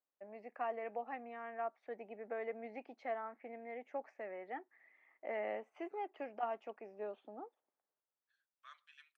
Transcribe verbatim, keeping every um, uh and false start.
Müzikalleri, Bohemian Rhapsody gibi böyle müzik içeren filmleri çok severim. Ee, siz ne tür daha çok izliyorsunuz? Ben bilim